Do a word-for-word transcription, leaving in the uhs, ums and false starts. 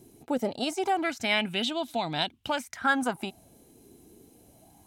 with an easy-to-understand visual format plus tons of features.